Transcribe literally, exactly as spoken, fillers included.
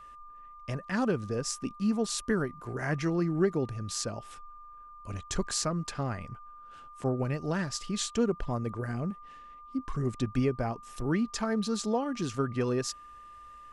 And out of this the evil spirit gradually wriggled himself. But it took some time, for when at last he stood upon the ground, he proved to be about three times as large as Virgilius,